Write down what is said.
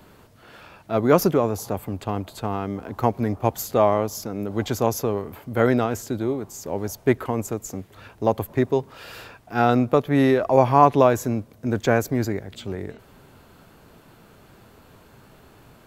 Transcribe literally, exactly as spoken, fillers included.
Uh, we also do other stuff from time to time, accompanying pop stars, and which is also very nice to do. It's always big concerts and a lot of people. And, but we, our heart lies in, in the jazz music, actually.